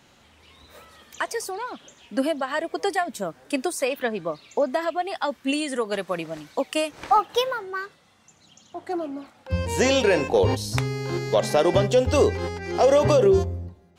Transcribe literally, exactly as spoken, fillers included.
अच्छा सुन दुहे बाहर को तो जाउछ किंतु सेफ रहिबो ओदा हबनी और प्लीज रोग रे पड़िबनी ओके ओके मम्मा ओके मम्मा जिल रेनकोट्स वर्षा रु बंचंतु और रोग रु